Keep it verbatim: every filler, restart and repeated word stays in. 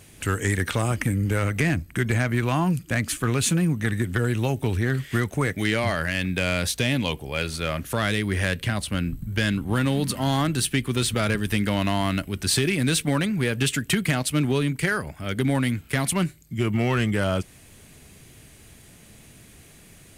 After eight o'clock. And uh, again, good to have you along. Thanks for listening. We're going to get very local here real quick. We are, and uh, staying local. As uh, on Friday, we had Councilman Ben Reynolds on to speak with us about everything going on with the city. And this morning, we have District two Councilman William Carroll. Uh, good morning, Councilman. Good morning, guys.